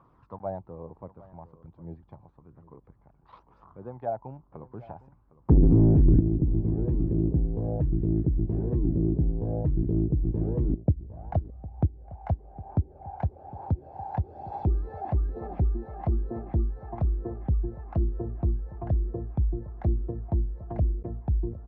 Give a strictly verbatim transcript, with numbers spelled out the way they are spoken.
Tot variantă foarte frumoasă pentru Music Channel, o să vezi acolo pe care. Vedem chiar acum pe locul șase.